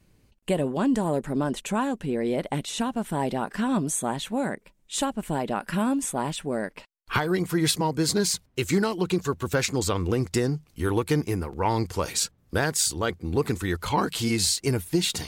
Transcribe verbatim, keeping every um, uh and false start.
Get a one dollar per month trial period at shopify.com slash work. Shopify.com slash work. Hiring for your small business? If you're not looking for professionals on LinkedIn, you're looking in the wrong place. That's like looking for your car keys in a fish tank.